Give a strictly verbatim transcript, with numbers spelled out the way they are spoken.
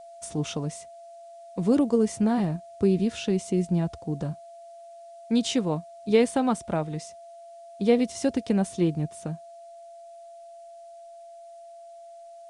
слушалась. Выругалась Ная, появившаяся из ниоткуда. Ничего, я и сама справлюсь. Я ведь все-таки наследница.